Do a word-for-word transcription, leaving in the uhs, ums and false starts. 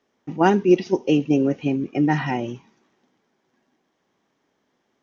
One beautiful evening with him in the hay.